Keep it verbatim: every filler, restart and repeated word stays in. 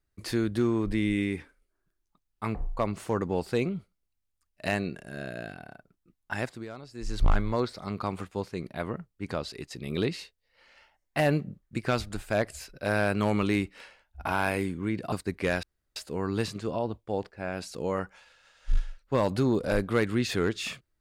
to do the uncomfortable thing. And uh, I have to be honest, this is my most uncomfortable thing ever, because it's in English. And because of the fact, uh, normally I read of the guest or listen to all the podcasts or, well, do uh, great research.